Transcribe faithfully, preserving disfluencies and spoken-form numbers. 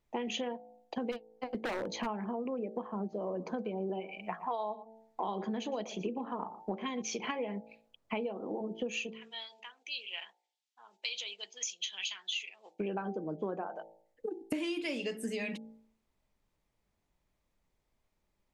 但是特别陡峭，然后路也不好走，特别累。然后哦，可能是我体力不好，我看其他人还有就是他们当地人啊、呃，背着一个自行车上去，我不知道怎么做到的。背着一个自行车。